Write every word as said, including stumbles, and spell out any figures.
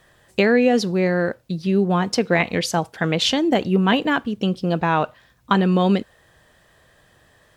Areas where you want to grant yourself permission that you might not be thinking about on a moment.